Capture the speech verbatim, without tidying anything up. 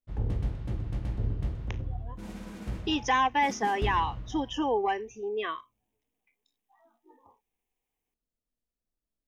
一朝被蛇咬，处处闻啼鸟。